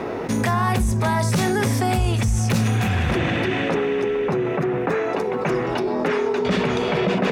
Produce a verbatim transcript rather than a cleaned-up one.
Got splashed in the face.